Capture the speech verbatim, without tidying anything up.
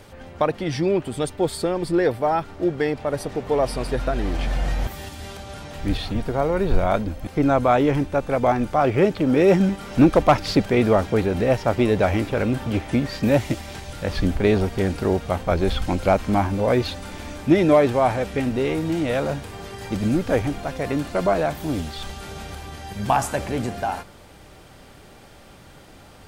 para que juntos nós possamos levar o bem para essa população sertaneja. Me sinto valorizado. Aqui na Bahia a gente está trabalhando para a gente mesmo. Nunca participei de uma coisa dessa, a vida da gente era muito difícil, né? Essa empresa que entrou para fazer esse contrato, mas nós, nem nós vamos arrepender, nem ela. E muita gente está querendo trabalhar com isso. Basta acreditar.